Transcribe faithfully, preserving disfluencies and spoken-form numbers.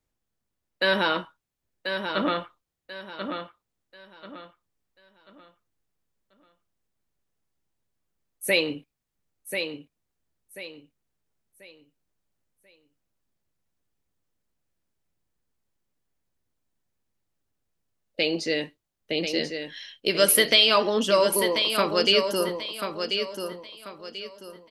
Aham, aham, aham, aham, aham, aham. Sim, sim, sim, sim, sim. Entendi, entendi. Entendi, E você tem entendi. algum E você jogo tem algum favorito? jogo favorito? Favorito?